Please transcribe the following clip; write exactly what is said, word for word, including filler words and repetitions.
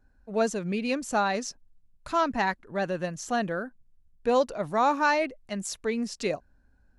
was of medium size, compact rather than slender, built of rawhide and spring steel.